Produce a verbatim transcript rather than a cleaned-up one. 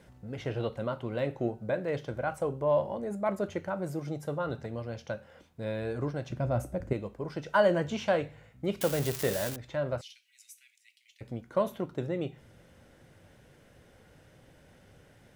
Myślę, że do tematu lęku będę jeszcze wracał, bo on jest bardzo ciekawy, zróżnicowany. Tutaj można jeszcze y, różne ciekawe aspekty jego poruszyć, ale na dzisiaj niech to będzie tyle. Chciałem Was szczególnie zostawić z jakimiś takimi konstruktywnymi